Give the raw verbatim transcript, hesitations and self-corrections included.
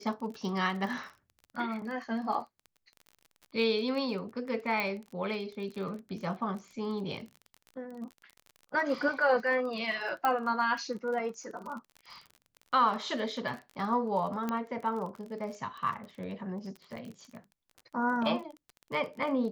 相互平安的。嗯，那很好。对，因为有哥哥在国内，所以就比较放心一点。嗯，那你哥哥跟你爸爸妈妈是住在一起的吗？哦，是的，是的。然后我妈妈在帮我哥哥带小孩，所以他们是住在一起的。啊，哎，那那你